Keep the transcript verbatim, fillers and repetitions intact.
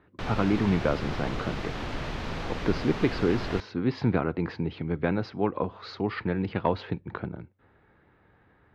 Paralleluniversum sein könnte. Ob das wirklich so ist, das wissen wir allerdings nicht und wir werden es wohl auch so schnell nicht herausfinden können.